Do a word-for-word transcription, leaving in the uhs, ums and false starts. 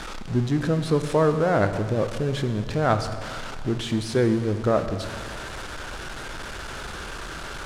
Did you come so far back without finishing the task which you say you have got to